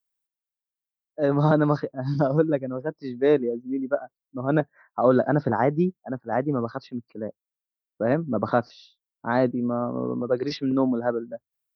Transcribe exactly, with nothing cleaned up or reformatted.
آآ ما هو أنا ما خ هاقول لك أنا ما خدتش بالي يا زميلي بقى، ما هو أنا هاقول لك أنا في العادي أنا في العادي ما باخافش من الكلاب، فاهم، ما باخافش، عادي ما ما باجريش من النوم والهبل ده.